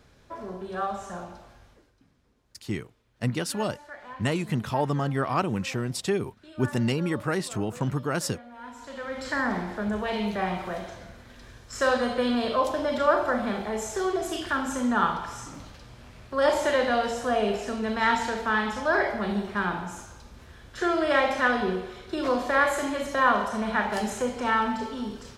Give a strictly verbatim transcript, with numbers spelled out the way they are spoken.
Will be also. Q. And guess what? Now you can call them on your auto insurance too with the Name Your Price tool from Progressive. Asked to return from the wedding banquet so that they may open the door for him as soon as he comes and knocks. Blessed are those slaves whom the master finds alert when he comes. Truly I tell you, he will fasten his belt and have them sit down to eat.